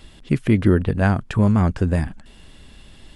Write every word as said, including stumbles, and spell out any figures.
He figured it out to amount to that.